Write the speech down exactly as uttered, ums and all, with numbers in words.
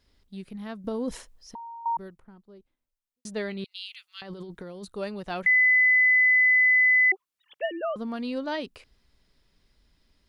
You can have both, said Bird promptly. Is there any need of my little girls going without all the money you like?